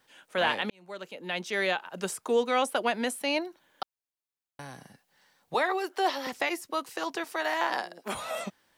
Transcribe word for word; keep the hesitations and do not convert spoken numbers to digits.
for that. Right. I mean, we're looking at Nigeria, the schoolgirls that went missing. Uh, where was the Facebook filter for that?